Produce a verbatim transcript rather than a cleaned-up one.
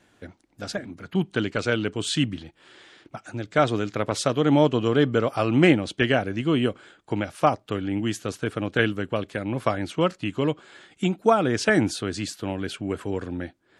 da sempre, tutte le caselle possibili. Ma nel caso del trapassato remoto dovrebbero almeno spiegare, dico io, come ha fatto il linguista Stefano Telve qualche anno fa in suo articolo, in quale senso esistono le sue forme.